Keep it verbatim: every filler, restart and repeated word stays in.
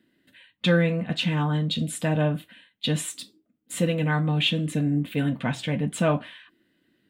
during a challenge instead of just sitting in our emotions and feeling frustrated. So